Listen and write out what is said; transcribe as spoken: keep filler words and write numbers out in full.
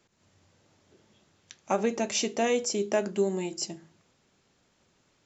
а вы так считаете и так думаете